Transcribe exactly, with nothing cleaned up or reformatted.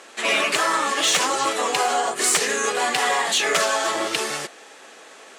We're gonna show the world the supernatural.